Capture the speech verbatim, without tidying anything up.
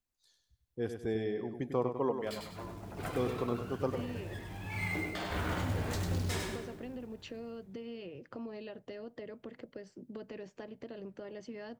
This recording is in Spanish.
Este, un pintor colombiano. Lo desconocí totalmente. Sí, vas a aprender mucho de como del arte de Botero, porque pues Botero está literal en toda la ciudad